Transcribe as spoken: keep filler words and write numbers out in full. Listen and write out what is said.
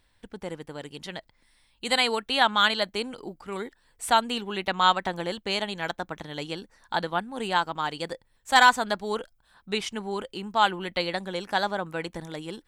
எதிர்ப்பு தெரிவித்து வருகின்றனர். இதனையொட்டி அம்மாநிலத்தின் உக்ருல், சந்தீல் உள்ளிட்ட மாவட்டங்களில் பேரணி நடத்தப்பட்ட நிலையில் அது வன்முறையாக மாறியது. சராசந்தபூர், பிஷ்ணுபூர், இம்பால் உள்ளிட்ட இடங்களில் கலவரம் வெடித்த நிலையில்